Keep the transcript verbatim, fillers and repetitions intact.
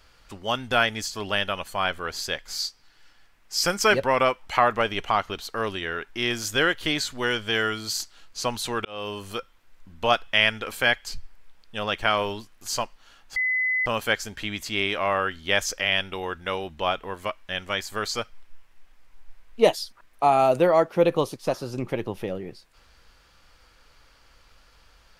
the one die needs to land on a five or a six. Since I yep. brought up Powered by the Apocalypse earlier, is there a case where there's some sort of but and effect? You know, like how some some effects in P B T A are yes and or no but or and vice versa? Yes. Uh, there are critical successes and critical failures.